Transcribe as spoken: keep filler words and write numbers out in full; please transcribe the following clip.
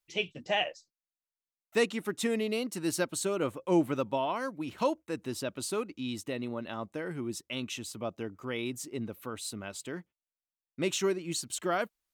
take the test. Thank you for tuning in to this episode of Over the Bar. We hope that this episode eased anyone out there who is anxious about their grades in the first semester. Make sure that you subscribe